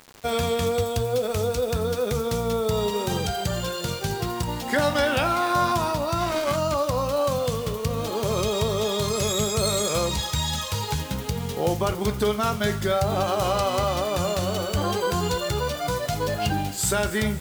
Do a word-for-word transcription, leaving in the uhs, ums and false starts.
Coming up, oh barbutona mega, sa